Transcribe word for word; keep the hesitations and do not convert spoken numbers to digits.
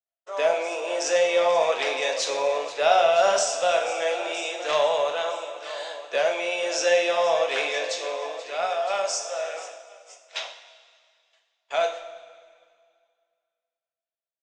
دمیز یاری تو دست بر نمیدارم، دمیز یاری تو دست بر